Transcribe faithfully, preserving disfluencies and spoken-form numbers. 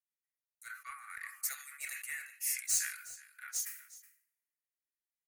Goodbye until we meet again, she said.